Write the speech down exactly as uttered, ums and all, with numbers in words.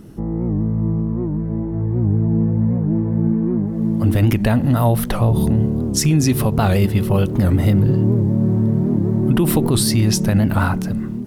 Und wenn Gedanken auftauchen, ziehen sie vorbei wie Wolken am Himmel. Und du fokussierst deinen Atem.